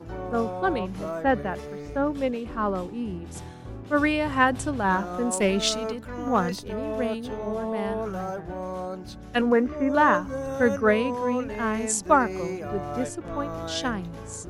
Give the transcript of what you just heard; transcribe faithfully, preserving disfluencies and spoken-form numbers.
Though Fleming had said that for so many Hallow Eves, Maria had to laugh and say she didn't want any ring or man either. And when she laughed, her gray-green eyes sparkled with disappointed shyness.